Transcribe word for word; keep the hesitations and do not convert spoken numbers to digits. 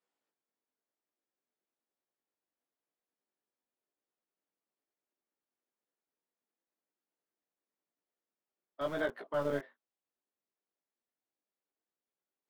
Ah, mira qué padre.